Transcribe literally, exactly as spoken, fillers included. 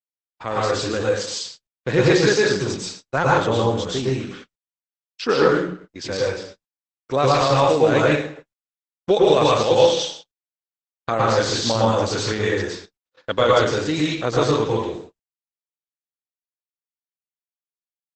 Harris's lips. For his assistant, that, that was almost deep. True, he said. said. Glass, glass half full, eh? What, what glass was? Harris's smile disappeared. About, About as deep as a puddle.